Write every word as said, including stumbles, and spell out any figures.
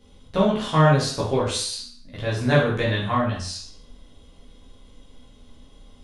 Don't harness the horse. It has never been in harness.